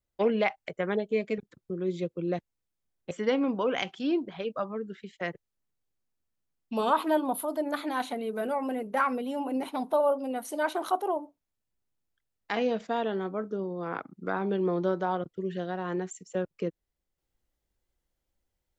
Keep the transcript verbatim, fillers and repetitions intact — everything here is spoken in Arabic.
اقول لا، طب انا كده كده التكنولوجيا كلها. بس دايما بقول اكيد هيبقى برضو في فرق. ما هو احنا المفروض ان احنا عشان يبقى نوع من الدعم ليهم ان احنا نطور من نفسنا عشان خاطرهم. ايوه فعلا، انا برضو بعمل الموضوع ده على طول وشغالة على نفسي بسبب كده.